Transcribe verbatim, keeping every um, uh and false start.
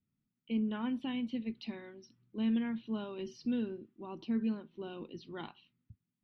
In non-scientific terms, laminar flow is smooth while turbulent flow is rough.